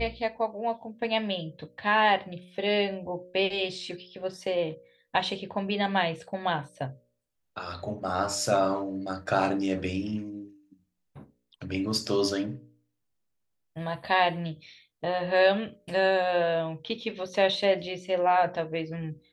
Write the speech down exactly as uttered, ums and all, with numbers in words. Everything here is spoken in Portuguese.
quer com algum acompanhamento? Carne, frango, peixe? O que que você acha que combina mais com massa? Ah, com massa, uma carne é bem, é bem gostoso, hein? Uma carne. Aham. Ah, o que que você acha de, sei lá, talvez um